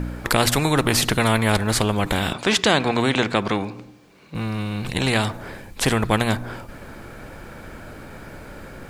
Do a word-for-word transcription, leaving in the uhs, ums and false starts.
Cost உங்கள் கூட பேசிகிட்டு இருக்கேன், நான் யாருன்னு சொல்ல மாட்டேன். ஃபிஷ் டேங்க் உங்கள் வீட்டில் இருக்கா ப்ரோ? இல்லையா? சரி ஒன்று பண்ணுங்கள்,